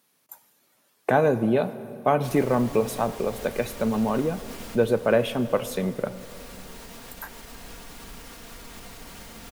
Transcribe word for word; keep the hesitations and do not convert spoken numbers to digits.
Cada dia, parts irreemplaçables d'aquesta memòria desapareixen per sempre.